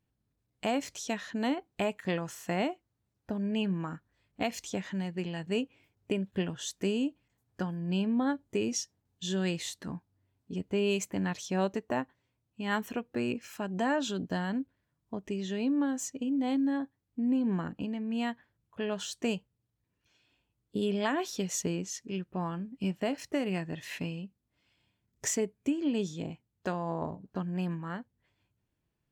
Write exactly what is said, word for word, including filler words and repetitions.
Έφτιαχνε, έκλωθε το νήμα. Έφτιαχνε δηλαδή την κλωστή, το νήμα της ζωής του. Γιατί στην αρχαιότητα οι άνθρωποι φαντάζονταν ότι η ζωή μας είναι ένα νήμα, είναι μία κλωστή. Η Λάχεσης, λοιπόν, η δεύτερη αδερφή, ξετύλιγε το, το νήμα